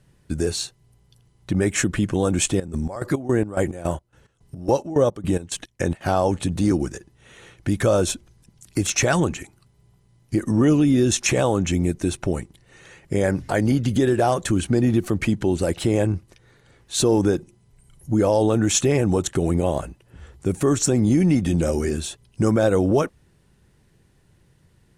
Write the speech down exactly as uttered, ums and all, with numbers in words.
this to make sure people understand the market we're in right now, what we're up against, and how to deal with it. Because it's challenging. It really is challenging at this point. And I need to get it out to as many different people as I can so that we all understand what's going on. The first thing you need to know is no matter what